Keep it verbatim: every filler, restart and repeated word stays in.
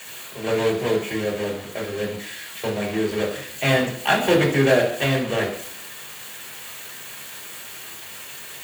level of poetry I've ever, ever written from like years ago. And I'm flipping through that and like